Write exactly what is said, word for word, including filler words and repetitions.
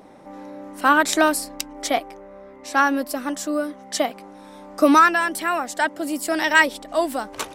Fahrradschloss, check. Stahlmütze, Handschuhe, check. Commander an Tower, Startposition erreicht, over.